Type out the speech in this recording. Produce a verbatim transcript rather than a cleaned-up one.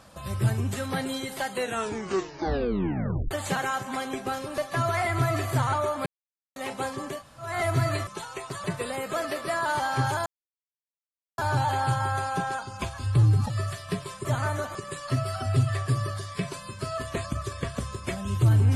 गंज money Sadarang शराब money बंद तवे मनी साओ मनी बंद तवे मनी तले बंद जा जानो